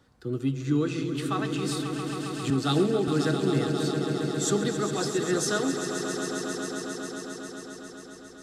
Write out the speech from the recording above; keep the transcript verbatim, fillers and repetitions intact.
Então no vídeo de hoje a gente fala disso, de usar um ou dois argumentos. Sobre propósito de intervenção,